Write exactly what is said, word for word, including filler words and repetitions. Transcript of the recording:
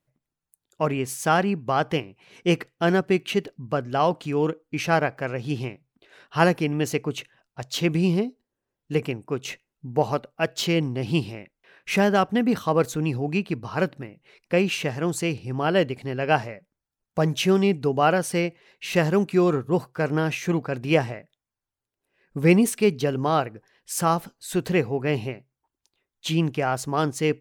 और ये सारी बातें एक अनपेक्षित बदलाव की ओर इशारा कर रही हैं। हालांकि इनमें से कुछ अच्छे भी हैं, लेकिन कुछ बहुत अच्छे नहीं हैं। शायद आपने भी खबर सुनी होगी कि भारत में कई शहरों से हिमालय दिखने लगा है। पंछियों ने दोबारा से शहरों की ओर रुख करना शुरू कर दिया है। वेनिस के जलमार्ग साफ सुथरे हो गए हैं। चीन के आसमान से